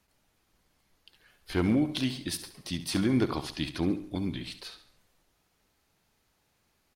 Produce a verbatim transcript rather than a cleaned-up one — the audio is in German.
Vermutlich ist die Zylinderkopfdichtung undicht.